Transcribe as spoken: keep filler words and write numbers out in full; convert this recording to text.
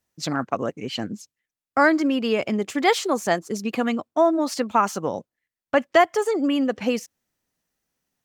consumer publications. Earned media in the traditional sense is becoming almost impossible, but that doesn't mean the pace